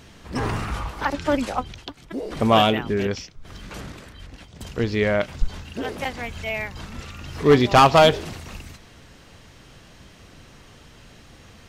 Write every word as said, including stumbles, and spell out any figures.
I forgot. Come on, let's do this. Where's he at? That guy's right there. Where's he, top side?